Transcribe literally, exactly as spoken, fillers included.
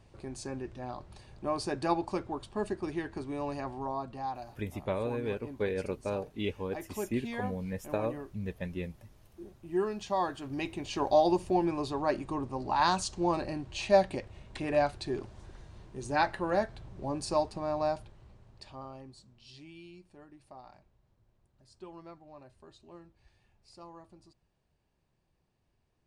can send it down. Notice that double click works perfectly here because we only have raw data. El Principado uh, de Ibero fue derrotado y dejó de existir como un estado independiente. You're in charge of making sure all the formulas are right. You go to the last one and check it. Hit F two. Is that correct? One cell to my left times G thirty-five. I still remember when I first learned cell references.